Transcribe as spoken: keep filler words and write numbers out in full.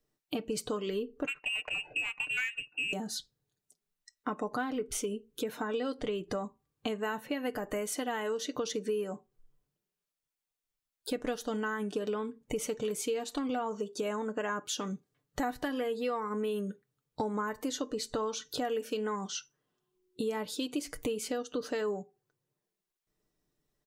Επιστολή προς Αποκάλυψη, κεφάλαιο τρίτο, εδάφια δεκατέσσερα έως είκοσι δύο. Και προς τον άγγελον της Εκκλησίας των Λαοδικαίων γράψον. Ταύτα λέγει ο Αμήν, ο μάρτης ο πιστός και αληθινός, η αρχή της κτίσεως του Θεού.